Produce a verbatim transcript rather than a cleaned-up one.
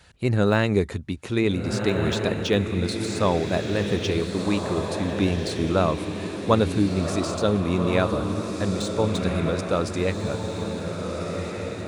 In her languor could be clearly distinguished that gentleness of soul, that lethargy of the weaker of two beings who love, one of whom exists only in the other, and responds to him as does the echo.